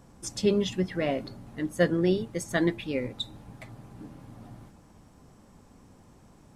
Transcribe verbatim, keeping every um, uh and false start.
It was tinged with red, and suddenly the sun appeared.